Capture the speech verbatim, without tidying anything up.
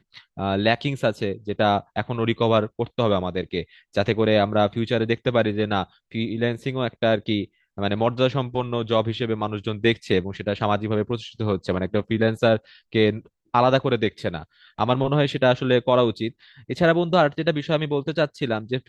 Lackings আছে, যেটা এখনো রিকভার করতে হবে আমাদেরকে, যাতে করে আমরা ফিউচারে দেখতে পারি যে না, ফ্রিল্যান্সিংও একটা আর কি মানে মর্যাদা সম্পন্ন জব হিসেবে মানুষজন দেখছে, এবং সেটা সামাজিকভাবে প্রতিষ্ঠিত হচ্ছে, মানে একটা ফ্রিল্যান্সার কে আলাদা করে দেখছে না। আমার মনে হয় সেটা আসলে করা উচিত। এছাড়া বন্ধু আর যেটা বিষয় আমি বলতে চাচ্ছিলাম, যে